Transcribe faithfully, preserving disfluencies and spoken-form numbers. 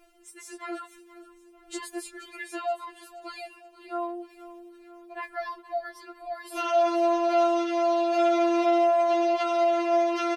Just the screw yourself, I'm just playing with you. Background chorus and chorus.